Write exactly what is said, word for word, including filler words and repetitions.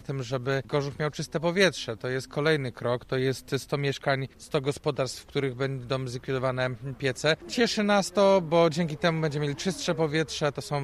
tym, żeby Gorzów miał czyste powietrze. To jest kolejny krok, to jest sto mieszkań, sto gospodarstw, w których będą zlikwidowane piece. Cieszy nas to, bo dzięki temu będziemy mieli czystsze powietrze, to są